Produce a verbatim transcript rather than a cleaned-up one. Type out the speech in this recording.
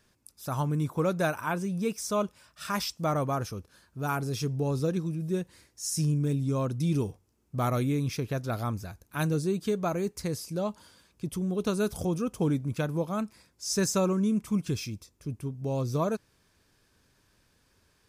سهام نیکولا در عرض یک سال هشت برابر شد و ارزش بازاری حدود سی میلیاردی رو برای این شرکت رقم زد. اندازه‌ای که برای تسلا که تو موقع تازه خودرو تولید میکرد واقعا سه سال و نیم طول کشید تو تو بازار